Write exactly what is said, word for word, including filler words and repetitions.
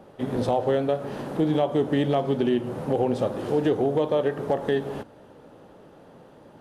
इंसाफ हो जाता तो ना कोई अपील ना कोई दलील वो हो नहीं सकती। वो जो होगा तो रिट करके